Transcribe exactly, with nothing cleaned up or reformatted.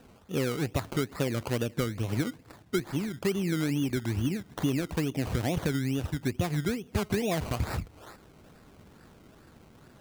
euh, au parquet près de la cour d'appel d'Orion, et puis Pauline Lemonnier de Gouville, qui est maître de conférence à l'université Paris deux, Panthéon en face.